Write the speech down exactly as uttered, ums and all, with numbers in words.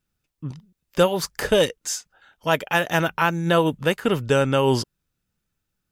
those cuts, like, I, and I know they could have done those